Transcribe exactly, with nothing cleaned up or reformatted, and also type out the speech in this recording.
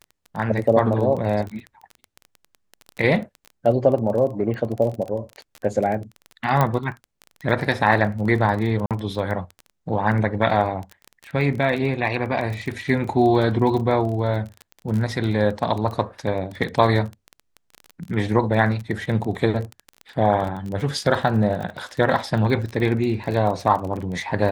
خدوا عندك ثلاث برضو مرات. آه ايه. خدوا ثلاث مرات، بيليه خدوا ثلاث مرات كاس العالم. اه بقول لك، ثلاثة كاس عالم وجي بعديه رونالدو الظاهرة. وعندك بقى شوية بقى ايه لعيبة بقى شيفشينكو ودروجبا و... والناس اللي تألقت آه، في إيطاليا. مش دروجبا يعني، شيفشينكو وكده. فبشوف الصراحة إن اختيار أحسن مهاجم في التاريخ دي حاجة صعبة برضو، مش حاجة